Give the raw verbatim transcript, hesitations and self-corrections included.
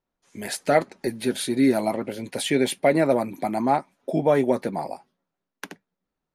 Més tard exerciria la representació d'Espanya davant Panamà, Cuba i Guatemala.